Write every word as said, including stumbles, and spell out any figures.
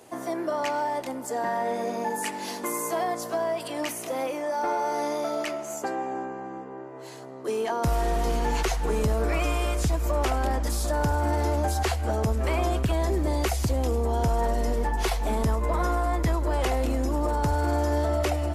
Nothing more than dust. Search but you stay lost. We are, we are reaching for the stars, but we're making this too hard. And I wonder where you are.